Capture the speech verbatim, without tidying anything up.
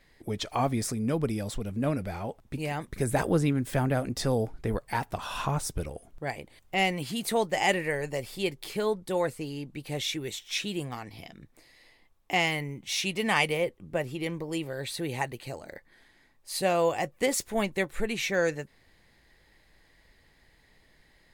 which obviously nobody else would have known about. Be- yeah. Because that wasn't even found out until they were at the hospital. Right. And he told the editor that he had killed Dorothy because she was cheating on him. And she denied it, but he didn't believe her, so he had to kill her. So at this point, they're pretty sure that